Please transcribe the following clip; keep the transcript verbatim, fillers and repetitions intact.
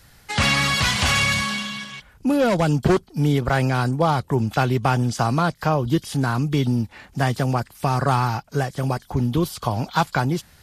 เมื่อวันพุธมีรายงานว่ากลุ่มตาลิบันสามารถเข้ายึดสนามบินในจังหวัดฟาราและจังหวัดคุนดุสของอัฟกานิสถาน